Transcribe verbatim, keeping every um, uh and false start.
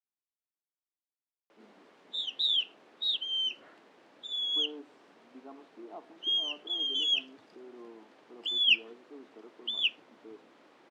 Pues digamos que ha funcionado a través de los años, pero, pero pues sí, a veces se busca reformar un poquito eso.